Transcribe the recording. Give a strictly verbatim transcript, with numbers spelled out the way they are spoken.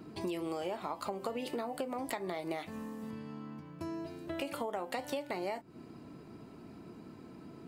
Nhiều người họ không có biết nấu cái món canh này nè. Cái khô đầu cá chép này á,